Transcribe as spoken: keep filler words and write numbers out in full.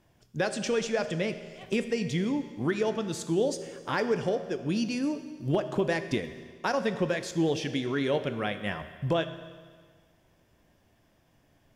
That's a choice you have to make. If they do reopen the schools, I would hope that we do what Quebec did. I don't think Quebec schools should be reopened right now, but